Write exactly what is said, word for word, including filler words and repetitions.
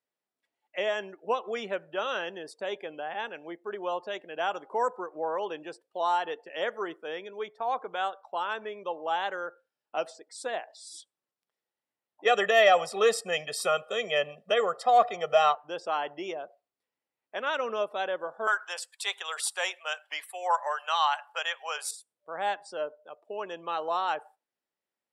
And what we have done is taken that, and we've pretty well taken it out of the corporate world and just applied it to everything, and we talk about climbing the ladder of success. The other day I was listening to something, and they were talking about this idea. And I don't know if I'd ever heard this particular statement before or not, but it was perhaps a, a point in my life